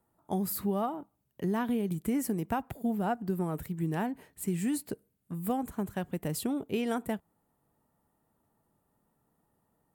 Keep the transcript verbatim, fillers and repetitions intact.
En soi, la réalité, ce n'est pas prouvable devant un tribunal, c'est juste votre interprétation et l'interprétation.